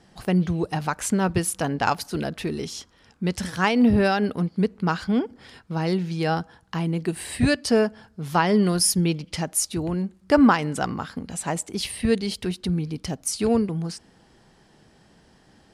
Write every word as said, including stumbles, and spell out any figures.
Auch wenn du Erwachsener bist, dann darfst du natürlich mit reinhören und mitmachen, weil wir eine geführte Walnuss-Meditation gemeinsam machen. Das heißt, ich führe dich durch die Meditation. Du musst